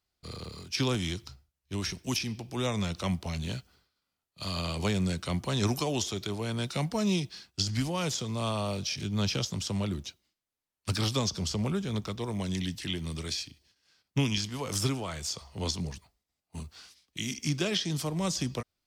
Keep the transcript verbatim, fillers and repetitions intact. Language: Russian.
э, человек, и, в общем, очень популярная компания, э, военная компания, руководство этой военной компании сбиваются на, на частном самолете. На гражданском самолете, на котором они летели над Россией. Ну, не сбивается, взрывается, возможно. Вот. И, и дальше информации про